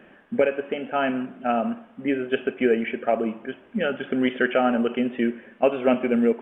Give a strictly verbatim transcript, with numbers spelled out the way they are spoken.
But at the same time, um, these are just a few that you should probably just, you know, do some research on and look into. I'll just run through them real quick.